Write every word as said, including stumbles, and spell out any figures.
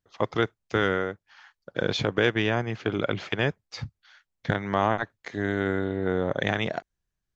فترة آه، آه، شبابي يعني في الألفينات. كان معاك آه، يعني